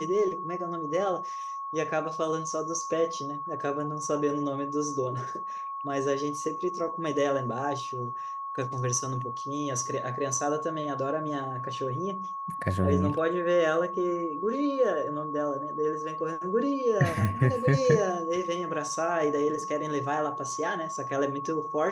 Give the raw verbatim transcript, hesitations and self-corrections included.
dele, como é que é o nome dela? E acaba falando só dos pets, né? Acaba não sabendo o nome dos donos. Mas a gente sempre troca uma ideia lá embaixo, fica conversando um pouquinho. As, a criançada também adora a minha cachorrinha. Cachorrinha. Eles não podem ver ela que... Guria! É o nome dela, né? Daí eles vêm correndo, guria! Olha, guria! Daí vem abraçar, e daí eles querem levar ela a passear, né? Só que ela é muito forte.